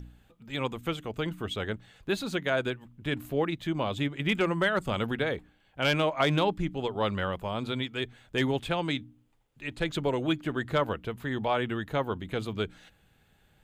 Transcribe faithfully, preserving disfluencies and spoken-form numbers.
you know, the physical things for a second. This is a guy that did forty-two miles. He, he did a marathon every day. And I know I know people that run marathons, and he, they, they will tell me it takes about a week to recover, to, for your body to recover because of the